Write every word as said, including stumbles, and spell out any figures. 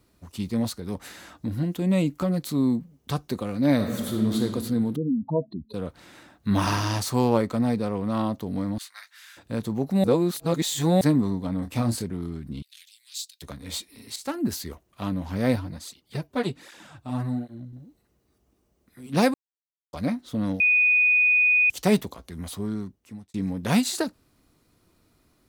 聞いてますけど、もう本当にねいっかげつ経ってからね普通の生活に戻るのかって言ったら、まあそうはいかないだろうなと思いますね。えっと僕もダウスターゲション全部あのキャンセルになりましたというかね し, したんですよ。あの早い話、やっぱりあのライブとかね、その行きたいとかっていう、まあ、そういう気持ちも大事だ